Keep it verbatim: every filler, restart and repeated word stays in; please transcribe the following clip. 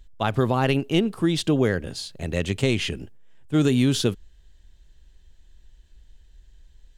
by providing increased awareness and education through the use of